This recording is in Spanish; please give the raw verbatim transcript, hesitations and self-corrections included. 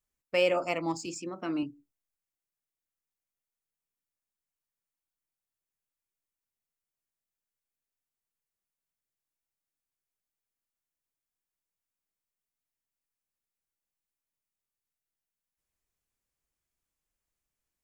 pero hermosísimo también.